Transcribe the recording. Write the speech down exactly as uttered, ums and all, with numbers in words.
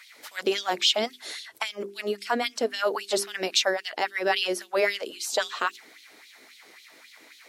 for the election. And when you come in to vote, we just want to make sure that everybody is aware that you still have